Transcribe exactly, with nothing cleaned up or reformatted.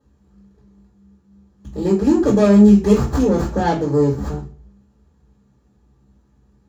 Люблю, когда они в гостино складываются.